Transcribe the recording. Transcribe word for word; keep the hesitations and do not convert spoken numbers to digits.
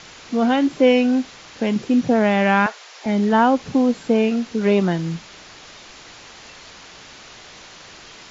Mohan Singh, Quentin Pereira, and Lau Pu Seng Raymond.